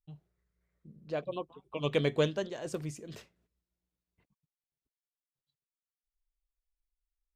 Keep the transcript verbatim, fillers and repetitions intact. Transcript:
Ya con lo que con lo que me cuentan ya es suficiente.